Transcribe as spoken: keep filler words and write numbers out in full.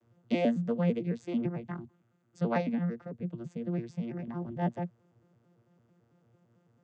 is the way that you're seeing it right now. So why are you going to recruit people to see the way you're seeing it right now when that's